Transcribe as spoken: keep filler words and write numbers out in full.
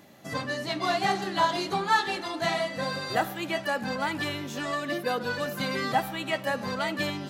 Son deuxième voyage, la ridon, la ridondelle. La frégate a bourlingué, jolie fleur de rosier. La frégate a bourlingué,